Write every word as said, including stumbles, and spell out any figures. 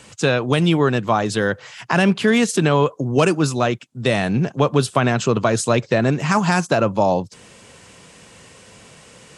to when you were an advisor. And I'm curious to know what it was like then. What was financial advice like then? And how has that evolved?